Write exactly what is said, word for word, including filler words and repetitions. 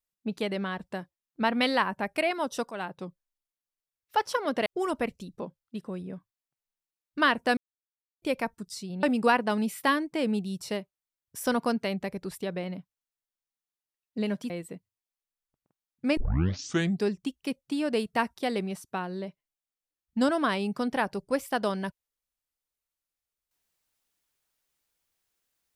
mi chiede Marta. Marmellata, crema o cioccolato? Facciamo tre, uno per tipo, dico io. Marta mi e cappuccini, poi mi guarda un istante e mi dice: sono contenta che tu stia bene. Le notizie. Mentre sento il ticchettio dei tacchi alle mie spalle. Non ho mai incontrato questa donna